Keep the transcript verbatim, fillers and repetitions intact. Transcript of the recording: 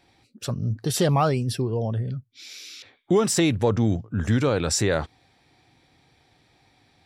sådan, det ser meget ens ud over det hele. Uanset hvor du lytter eller ser